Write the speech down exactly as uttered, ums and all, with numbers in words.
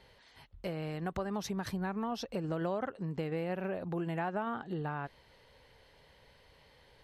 Eh, no podemos imaginarnos el dolor de ver vulnerada la